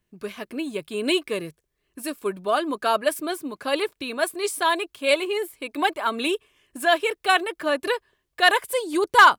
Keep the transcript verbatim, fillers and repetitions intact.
بہٕ ہیٚکہٕ نہٕ یقینٕی کٔرتھ ز فٹ بال مقابلس منٛز مخٲلف ٹیمس نش سانہ کھیلِ ہٕنٛز حکمت عملی ظٲہر کرنہٕ خٲطرٕ کریکھ ژٕ یوٗتاہ۔